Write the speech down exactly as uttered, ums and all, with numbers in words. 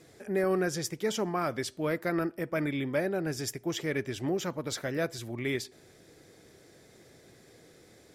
Νεοναζιστικές ομάδες που έκαναν επανειλημμένα ναζιστικούς χαιρετισμούς από τα σκαλιά της Βουλής